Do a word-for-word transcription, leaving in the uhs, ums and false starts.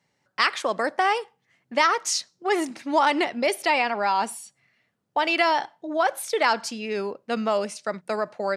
Actual birthday? That was one Miss Diana Ross. Juanita, what stood out to you the most from the report?